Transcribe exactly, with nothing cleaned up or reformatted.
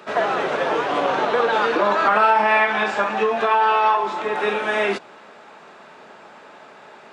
जो खड़ा है मैं समझूंगा उसके दिल में